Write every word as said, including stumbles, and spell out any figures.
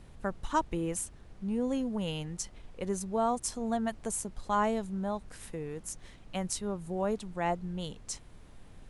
For puppies, newly weaned, it is well to limit the supply of milk foods and to avoid red meat.